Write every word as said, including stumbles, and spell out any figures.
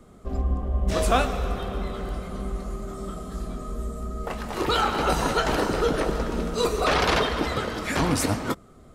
What's that? What was that?